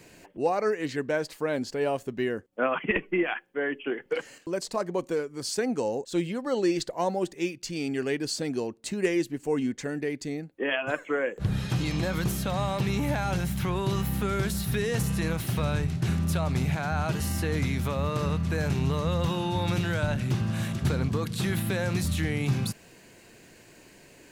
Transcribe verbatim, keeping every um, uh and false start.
Water is your best friend. Stay off the beer. Oh, yeah, very true. Let's talk about the, the single. So you released Almost eighteen, your latest single, two days before you turned eighteen? Yeah, that's right. You never taught me how to throw the first fist in a fight. Taught me how to save up and love a woman right. You planned and booked your family's dreams.